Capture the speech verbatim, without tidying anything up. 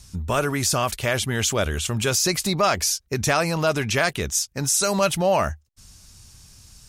Buttery soft cashmere sweaters from just sixty bucks, Italian leather jackets, and so much more.